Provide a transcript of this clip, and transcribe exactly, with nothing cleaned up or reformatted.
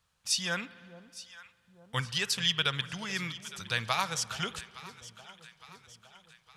und dir zuliebe, damit du eben dein wahres Glück